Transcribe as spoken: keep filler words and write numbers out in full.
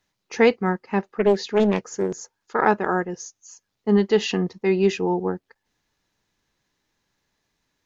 Trademark have produced remixes for other artists, in addition to their usual work.